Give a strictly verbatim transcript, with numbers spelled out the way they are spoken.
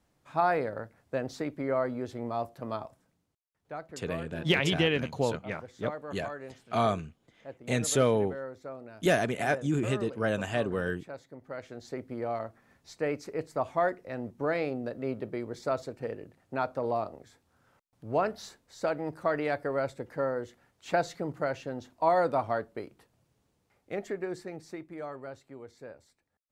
higher than C P R using mouth-to-mouth. Doctor Today, that yeah, he did in the quote. So, yeah, yep. yeah. Um, and so, Arizona, yeah, I mean, you hit it right on the head where chest compression C P R states it's the heart and brain that need to be resuscitated, not the lungs. Once sudden cardiac arrest occurs, chest compressions are the heartbeat. Introducing C P R Rescue Assist.